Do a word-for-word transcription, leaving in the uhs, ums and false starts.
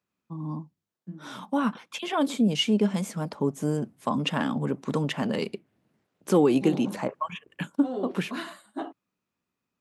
哦。嗯。哇，听上去你是一个很喜欢投资房产或者不动产的作为一个理不，财方式的人，不。不是吗？